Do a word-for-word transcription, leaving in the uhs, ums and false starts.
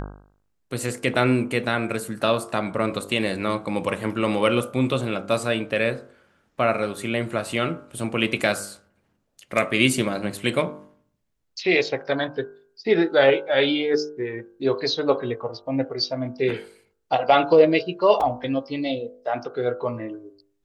Pues es que tan, qué tan resultados tan prontos tienes, ¿no? Como por ejemplo mover los puntos en la tasa de interés para reducir la inflación, pues son políticas rapidísimas, ¿me explico? Sí, exactamente. Sí, de- ahí, ahí, este, digo que eso es lo que le corresponde precisamente al Banco de México, aunque no tiene tanto que ver con el